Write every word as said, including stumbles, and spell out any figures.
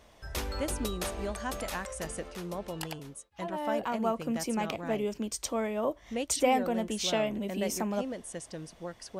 This means you'll have to access it through mobile means and Hello, refine and welcome to my Get Ready With Me tutorial. Make Today sure I'm going to be showing with you some of the payment systems works well.